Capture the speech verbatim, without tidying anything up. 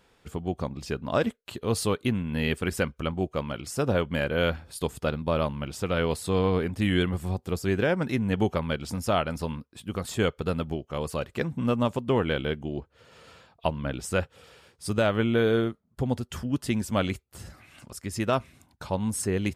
for bokhandelskjeden Ark, og så inni for eksempel en bokanmeldelse, det er jo mer stoff der enn bare anmeldelser, det er jo også intervjuer med forfattere og så videre, men inni bokanmeldelsen så er det en sånn, du kan kjøpe denne boka hos Ark, enten den har fått dårlig eller god anmeldelse. Så det er vel på en måte to ting som er litt, hva skal jeg si da, kan se litt